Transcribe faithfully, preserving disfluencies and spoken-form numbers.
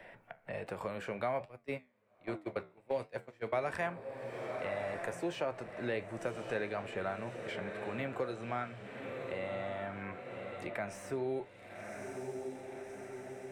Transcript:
אתם יכולים לרשום גם בפרטי, יוטיוב בתגובות, איפה שבא לכם. כנסו שעות לקבוצת הטלגרם שלנו, יש שם עדכונים כל הזמן. תיכנסו